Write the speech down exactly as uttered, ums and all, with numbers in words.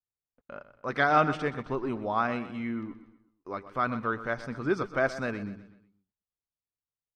uh, like I understand completely why you like find them very fascinating, because it is a fascinating